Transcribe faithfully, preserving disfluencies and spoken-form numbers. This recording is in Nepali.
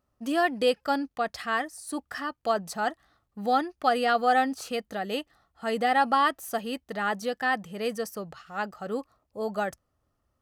मध्य डेक्कन पठार सुक्खा पतझर वन पर्यावरण क्षेत्रले हैदराबादसहित राज्यका धेरैजसो भागहरू ओगट्छ।